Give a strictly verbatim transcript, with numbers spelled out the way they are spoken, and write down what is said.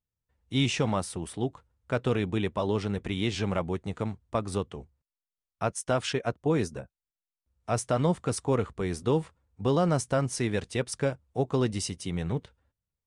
И еще масса услуг, которые были положены приезжим работникам по КЗОТу. Отставший от поезда. Остановка скорых поездов была на станции Вертепска около десяти минут,